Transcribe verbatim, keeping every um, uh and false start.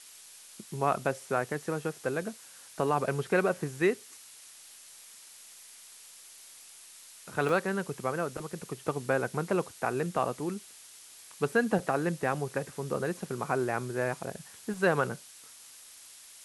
ما بس بعد كده تسيبها شويه في التلاجة. طلعها بقى. المشكله بقى في الزيت. خلي بالك انا كنت بعملها قدامك، انت كنتش تاخد بالك، ما انت لو كنت اتعلمت على طول. بس انت اتعلمت يا عم وطلعت فندق، انا لسه في المحل يا عم زي حلقة. لسه زي ما انا.